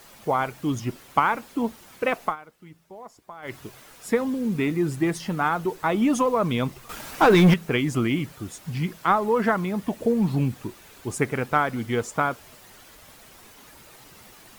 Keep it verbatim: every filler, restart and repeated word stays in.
quartos de parto, pré-parto e pós-parto, sendo um deles destinado a isolamento, além de três leitos de alojamento conjunto. O secretário de Estado